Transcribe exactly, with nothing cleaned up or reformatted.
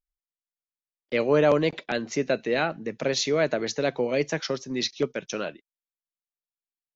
Egoera honek antzietatea, depresioa eta bestelako gaitzak sortzen dizkio pertsonari.